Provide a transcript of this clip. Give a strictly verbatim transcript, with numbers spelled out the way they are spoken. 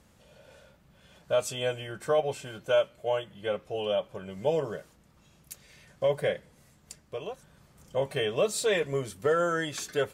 That's the end of your troubleshoot. At that point, you got to pull it out, put a new motor in. Okay, but let's okay. Let's say it moves very stiff.